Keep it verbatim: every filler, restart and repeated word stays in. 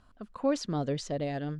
"Of course, Mother," said Adam.